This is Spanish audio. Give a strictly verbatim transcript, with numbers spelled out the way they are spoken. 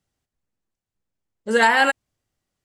O sea,